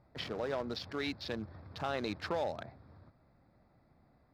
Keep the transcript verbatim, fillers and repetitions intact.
especially on the streets in tiny Troy.